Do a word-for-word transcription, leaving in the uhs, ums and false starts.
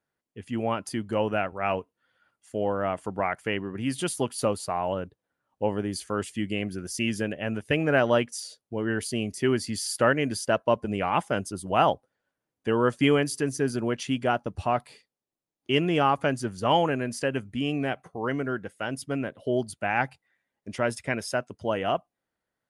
if you want to go that route for uh, for Brock Faber. But he's just looked so solid over these first few games of the season. And the thing that I liked, what we were seeing too, is he's starting to step up in the offense as well. There were a few instances in which he got the puck in the offensive zone, and instead of being that perimeter defenseman that holds back and tries to kind of set the play up,